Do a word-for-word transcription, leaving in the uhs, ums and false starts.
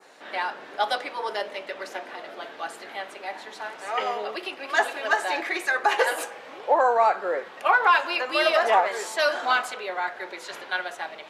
Yeah, although people will then think that we're some kind of like bust enhancing exercise. Oh, but we can we, can, must, we, can we must increase our bust. Or a rock group. Or a rock. We, we yeah. so want to be a rock group. It's just that none of us have any